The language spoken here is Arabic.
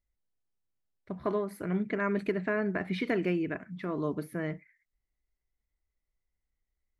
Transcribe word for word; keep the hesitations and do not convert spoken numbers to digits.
طب خلاص انا ممكن اعمل كده فعلا بقى في الشتاء الجاي بقى ان شاء الله. بس